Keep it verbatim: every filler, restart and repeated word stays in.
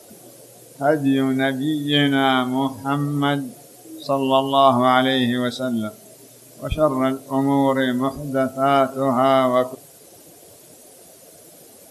هدي نبينا محمد صلى الله عليه وسلم، وشر الأمور محدثاتها وكل